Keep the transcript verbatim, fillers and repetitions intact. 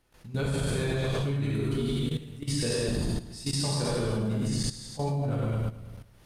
neuf rue des Coquilles, dix-sept, six cent quatre-vingt-dix, Angoulême.